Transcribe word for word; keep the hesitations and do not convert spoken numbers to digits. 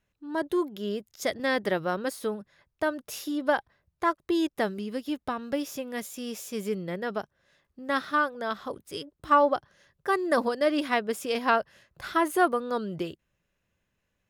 ꯃꯗꯨꯒꯤ ꯆꯠꯅꯗ꯭ꯔꯕ ꯑꯃꯁꯨꯡ ꯇꯝꯊꯤꯕ ꯇꯥꯛꯄꯤ ꯇꯝꯕꯤꯕꯒꯤ ꯄꯥꯝꯕꯩꯁꯤꯡ ꯑꯁꯤ ꯁꯤꯖꯤꯟꯅꯅꯕ ꯅꯍꯥꯛꯅ ꯍꯧꯖꯤꯛ ꯐꯥꯎꯕ ꯀꯟꯅ ꯍꯣꯠꯅꯔꯤ ꯍꯥꯏꯕꯁꯤ ꯑꯩꯍꯥꯛ ꯊꯥꯖꯕ ꯉꯝꯗꯦ ꯫